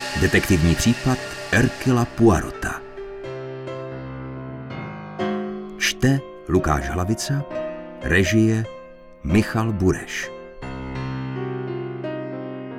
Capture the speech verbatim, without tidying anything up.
Detektivní případ Hercula Poirota. Čte Lukáš Hlavica, režie Michal Bureš.